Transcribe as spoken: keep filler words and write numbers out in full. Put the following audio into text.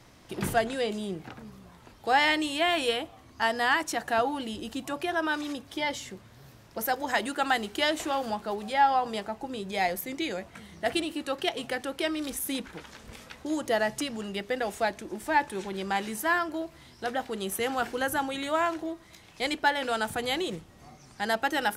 ufanyiwe nini. Kwa yani yeye anaacha kauli ikitokea kama mimi kesho, kwa sababu hajui kama ni kesho au mwaka ujao au miaka kumi ijayo, si ndio eh? Lakini ikitokea ikatokea mimi sipo, huu utaratibu ningependa ufuatwe ufuatwe kwenye mali zangu, labda kwenye sehemu ya kulaza mwili wangu. Yani pale ndo anafanya nini? Anapata na